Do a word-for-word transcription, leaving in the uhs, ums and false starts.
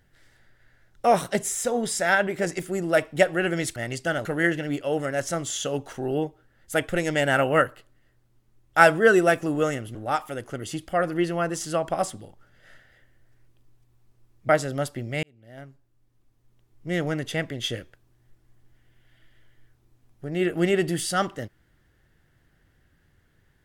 Oh, it's so sad because if we, like, get rid of him, he's, man, he's done a career is going to be over, and that sounds so cruel. It's like putting a man out of work. I really like Lou Williams a lot for the Clippers. He's part of the reason why this is all possible. Says must be made, man. We need to win the championship. We need, we need to do something.